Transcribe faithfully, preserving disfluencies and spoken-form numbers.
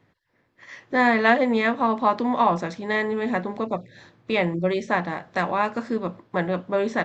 ใช่ แล้วทีเนี้ยพอ พอตุ้มออกจากที่นั่น ใช่ไหมคะ ตุ้มก็แบบเปลี่ยนบริษัทอะ แต่ว่าก็คือแบบเหมือนแบบบริษัท